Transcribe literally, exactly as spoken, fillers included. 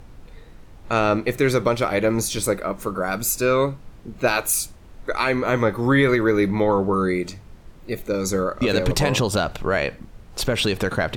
Um, if there's a bunch of items just like up for grabs still, that's I'm I'm like really really more worried if those are available. Yeah, the potential's up, right? Especially if they're crafting